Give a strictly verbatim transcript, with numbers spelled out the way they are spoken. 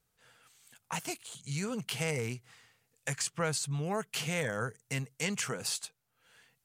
I think you and Kay express more care and interest